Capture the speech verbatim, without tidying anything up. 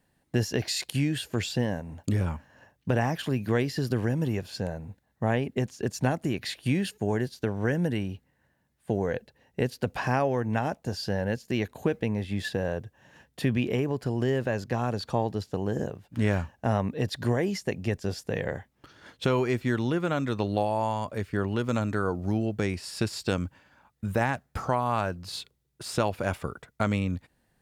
this excuse for sin. Yeah. But actually, grace is the remedy of sin, right? It's it's not the excuse for it, it's the remedy for it. It's the power not to sin. It's the equipping, as you said, to be able to live as God has called us to live. Yeah. Um, it's grace that gets us there. So if you're living under the law, if you're living under a rule-based system, that prods self-effort. I mean,